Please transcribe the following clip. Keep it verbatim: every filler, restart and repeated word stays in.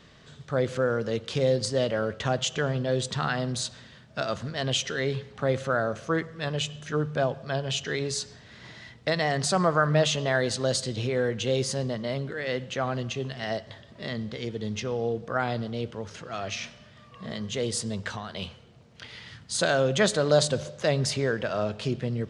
Pray for the kids that are touched during those times of ministry. Pray for our fruit, minist- fruit belt ministries. And then some of our missionaries listed here, Jason and Ingrid, John and Jeanette, and David and Joel, Brian and April Thrush, and Jason and Connie. So just a list of things here to uh, keep in your